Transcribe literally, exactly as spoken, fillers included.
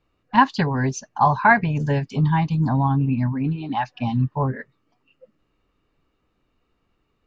Afterwards, Al-Harbi lived in hiding along the Iranian-Afghani border.